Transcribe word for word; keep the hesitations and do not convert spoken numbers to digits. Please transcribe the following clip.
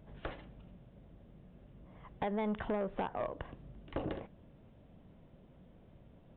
and then close that up.